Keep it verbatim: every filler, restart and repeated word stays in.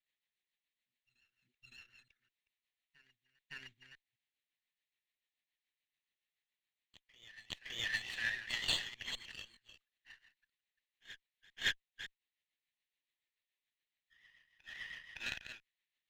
يعني ساعات بيعيش في جو الغموض.